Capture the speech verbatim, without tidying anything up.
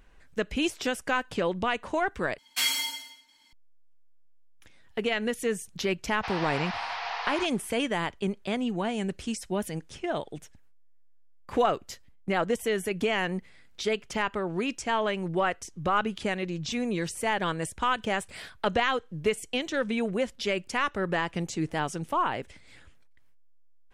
The piece just got killed by corporate. Again, this is Jake Tapper writing. I didn't say that in any way, and the piece wasn't killed. Quote, now this is, again, Jake Tapper retelling what Bobby Kennedy Junior said on this podcast about this interview with Jake Tapper back in two thousand five.